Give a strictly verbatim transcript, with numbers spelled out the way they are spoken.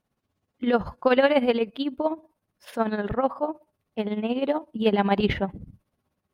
Los colores del equipo son el rojo, el negro y el amarillo.